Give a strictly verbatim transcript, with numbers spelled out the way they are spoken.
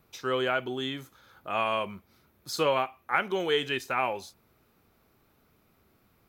Australia, I believe. Um, so I, I'm going with A J Styles.